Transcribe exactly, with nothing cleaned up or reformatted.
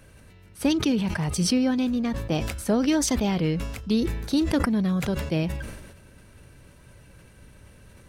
せんきゅうひゃくはちじゅうよねんになって創業者である李金徳の名を取って